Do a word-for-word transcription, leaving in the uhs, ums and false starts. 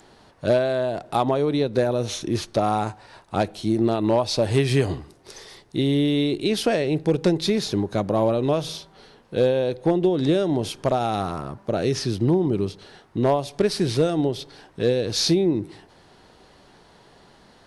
é, a maioria delas está aqui na nossa região. E isso é importantíssimo, Cabral. Nós, é, quando olhamos para para esses números, nós precisamos, é, sim,